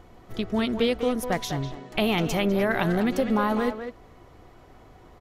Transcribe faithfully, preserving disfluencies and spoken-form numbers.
fifty point vehicle inspection, and ten year unlimited mileage.